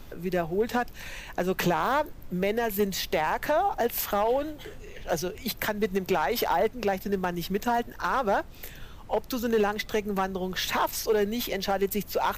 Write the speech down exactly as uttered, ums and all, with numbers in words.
wiederholt hat. Also klar, Männer sind stärker als Frauen. Also ich kann mit einem gleich alten, gleich einem Mann nicht mithalten, aber ob du so eine Langstreckenwanderung schaffst oder nicht, entscheidet sich zu